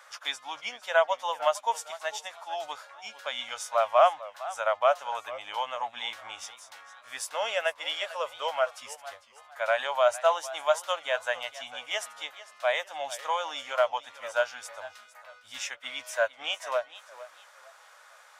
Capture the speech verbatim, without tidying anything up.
Девушка из глубинки работала в московских ночных клубах и, по ее словам, зарабатывала до миллиона рублей в месяц. Весной она переехала в дом артистки. Королева осталась не в восторге от занятий невестки, поэтому устроила ее работать визажистом. Еще певица отметила,